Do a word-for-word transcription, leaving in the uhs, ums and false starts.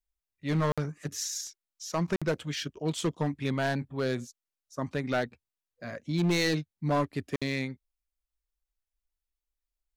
you know, it's something that we should also complement with something like uh, email marketing,